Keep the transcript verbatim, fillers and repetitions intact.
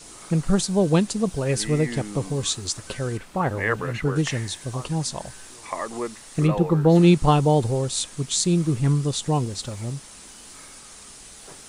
and Percival went to the place where they kept the horses that carried firewood and provisions for the castle. Hardwood and he took a bony piebald horse, which seemed to him the strongest of them.